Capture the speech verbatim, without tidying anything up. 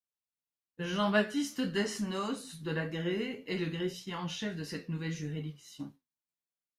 Jean-Baptiste Desnos de La Grée est le greffier en chef de cette nouvelle juridiction.